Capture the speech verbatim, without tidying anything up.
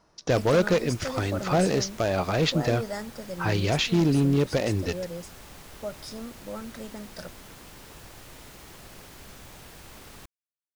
der Wolke im freien Fall ist bei Erreichen der Hayashi-Linie beendet.